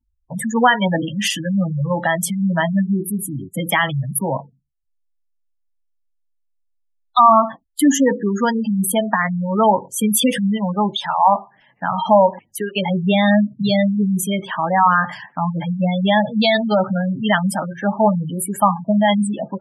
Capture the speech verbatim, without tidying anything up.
就是外面的零食的那种牛肉干，其实你完全可以自己在家里面做。呃，就是比如说你可以先把牛肉先切成那种肉条，然后就给它腌腌用一些调料啊，然后给它腌腌腌个可能一两个小时之后，你就去放烘干机，不